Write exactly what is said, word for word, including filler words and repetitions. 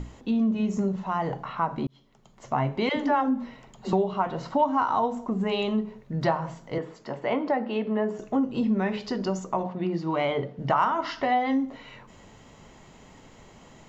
In diesem Fall habe ich zwei Bilder. So hat es vorher ausgesehen. Das ist das Endergebnis und ich möchte das auch visuell darstellen.